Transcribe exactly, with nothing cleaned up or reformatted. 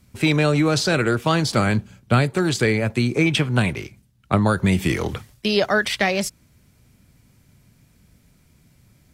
Female U S Senator Feinstein died Thursday at the age of ninety. I'm Mark Mayfield. The Archdiocese